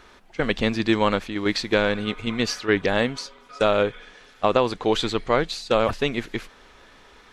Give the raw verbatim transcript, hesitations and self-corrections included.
Trent McKenzie did one a few weeks ago, and he, he missed three games. So uh, that was a cautious approach. So I think if, if